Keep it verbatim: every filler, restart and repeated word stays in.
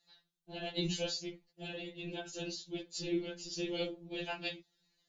Uh, interesting uh, in that sense with two to zero with Andy.